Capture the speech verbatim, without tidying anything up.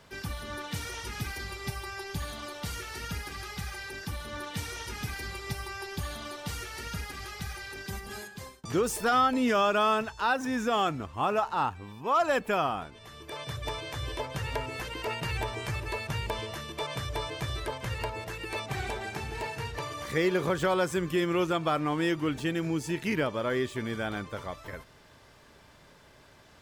دوستان، یاران، عزیزان، حالا احوالتان؟ خیلی خوشحال هستیم که امروز هم برنامه گلچین موسیقی را برای شنیدن انتخاب کرد.